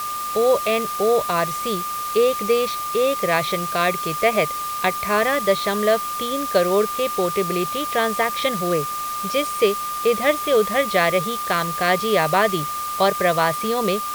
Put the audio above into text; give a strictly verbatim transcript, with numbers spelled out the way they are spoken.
O N O R C एक देश एक राशन कार्ड के तहत अठारह दशमलव तीन करोड़ के पोर्टेबिलिटी ट्रांज़ैक्शन हुए, जिससे इधर से उधर जा रही कामकाजी आबादी और प्रवासियों में